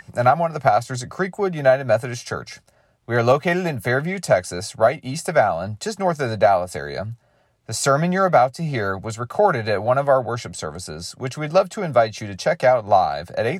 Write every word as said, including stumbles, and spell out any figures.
and I'm one of the pastors at Creekwood United Methodist Church. We are located in Fairview, Texas, right east of Allen, just north of the Dallas area. The sermon you're about to hear was recorded at one of our worship services, which we'd love to invite you to check out live at eight